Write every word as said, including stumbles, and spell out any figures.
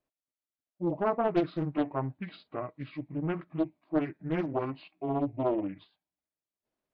Jugaba de centrocampista y su primer club fue Newell's Old Boys.